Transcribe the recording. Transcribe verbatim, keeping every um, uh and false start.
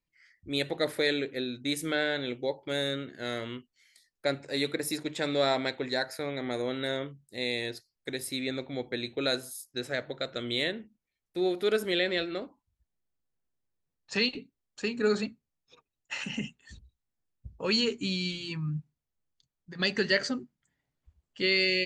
Mi época fue el, el Discman, el Walkman. um, cant- yo crecí escuchando a Michael Jackson, a Madonna. eh, crecí viendo como películas de esa época también. Tú, tú eres millennial, ¿no? Sí, sí, creo que sí. Oye, y de Michael Jackson, ¿qué?